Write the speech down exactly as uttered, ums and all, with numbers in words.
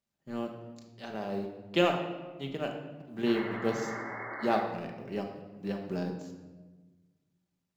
You know, ya lah, you cannot you cannot blame because young right young young bloods.